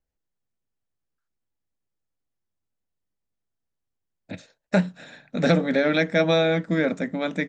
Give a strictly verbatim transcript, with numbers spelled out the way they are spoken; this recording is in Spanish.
Dormir en una cama cubierta con mantequilla.